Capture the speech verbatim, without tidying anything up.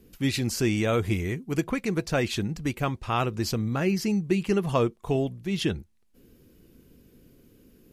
Vision C E O here with a quick invitation to become part of this amazing beacon of hope called Vision.